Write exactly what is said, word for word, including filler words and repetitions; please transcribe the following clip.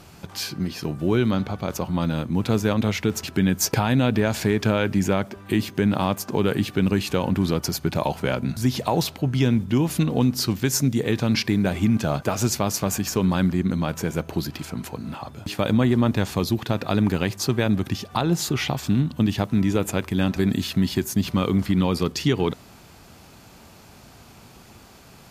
Hat mich sowohl mein Papa als auch meine Mutter sehr unterstützt. Ich bin jetzt keiner der Väter, die sagt, ich bin Arzt oder ich bin Richter und du sollst es bitte auch werden. Sich ausprobieren dürfen und zu wissen, die Eltern stehen dahinter, das ist was, was ich so in meinem Leben immer als sehr, sehr positiv empfunden habe. Ich war immer jemand, der versucht hat, allem gerecht zu werden, wirklich alles zu schaffen. Und ich habe in dieser Zeit gelernt, wenn ich mich jetzt nicht mal irgendwie neu sortiere oder